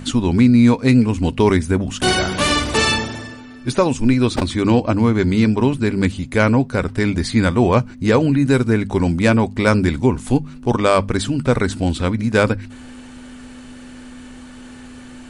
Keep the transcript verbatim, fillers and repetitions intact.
su dominio en los motores de búsqueda. Estados Unidos sancionó a nueve miembros del mexicano Cartel de Sinaloa y a un líder del colombiano Clan del Golfo por la presunta responsabilidad